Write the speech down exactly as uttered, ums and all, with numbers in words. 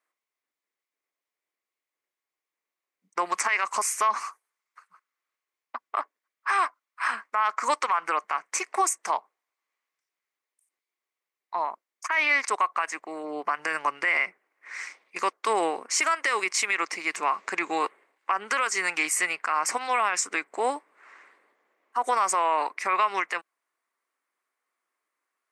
너무 차이가 컸어? 나 그것도 만들었다. 티코스터. 어, 타일 조각 가지고 만드는 건데, 이것도 시간 때우기 취미로 되게 좋아. 그리고 만들어지는 게 있으니까 선물할 수도 있고, 하고 나서 결과물 때문에